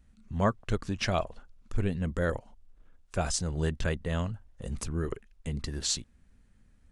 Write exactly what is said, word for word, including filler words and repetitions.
Mark took the child, put it in a barrel, fastened the lid tight down, and threw it into the sea.